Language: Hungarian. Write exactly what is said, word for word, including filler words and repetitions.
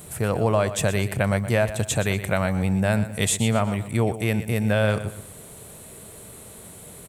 féle olajcserékre, meg gyertyacserékre, meg minden, és nyilván mondjuk jó, én, én